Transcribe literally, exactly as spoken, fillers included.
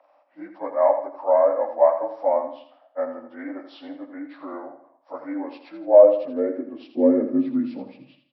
He put out the cry of lack of funds, and indeed it seemed to be true, for he was too wise to make a display of his resources.